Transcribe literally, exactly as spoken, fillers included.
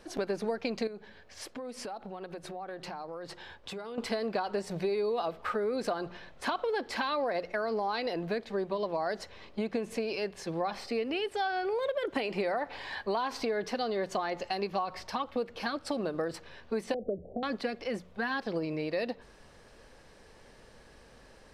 Elizabeth is working to spruce up one of its water towers. Drone ten got this view of crews on top of the tower at Airline and Victory Boulevards. You can see it's rusty and needs a little bit of paint here. Last year, ten on your side's Andy Fox talked with council members who said the project is badly needed.